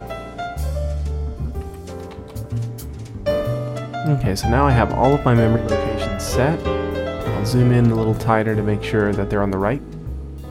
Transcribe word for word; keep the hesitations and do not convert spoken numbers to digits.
Okay, so now I have all of my memory locations set. I'll zoom in a little tighter to make sure that they're on the right